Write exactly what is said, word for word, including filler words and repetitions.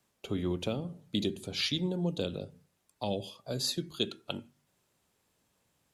Toyota bietet verschiedene Modelle auch als Hybrid an.